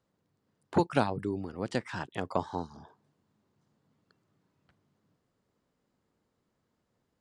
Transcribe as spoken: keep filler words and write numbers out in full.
พวกเราดูเหมือนว่าจะขาดแอลกอฮอล์